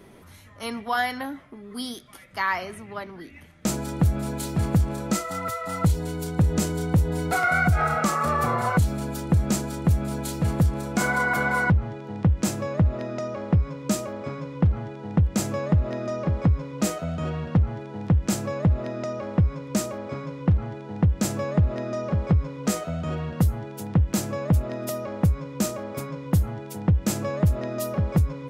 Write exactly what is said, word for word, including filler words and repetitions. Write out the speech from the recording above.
in one week, guys, one week.